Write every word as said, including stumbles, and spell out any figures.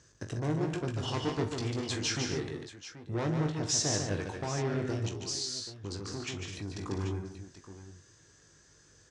At the moment when the hubbub of demons retreated, one would have said that a choir of angels was approaching through the gloom.